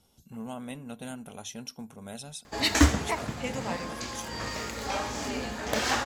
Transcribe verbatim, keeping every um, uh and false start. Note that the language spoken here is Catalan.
Normalment no tenen relacions compromeses amb la resta de reproducció.